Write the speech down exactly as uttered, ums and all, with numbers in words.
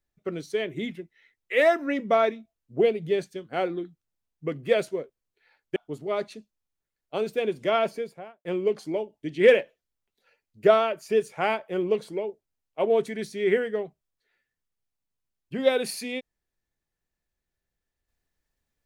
from the Sanhedrin. Everybody went against him. Hallelujah. But guess what? That was watching. Understand this, God sits high and looks low. Did you hear that? God sits high and looks low. I want you to see it. Here we go. You got to see it.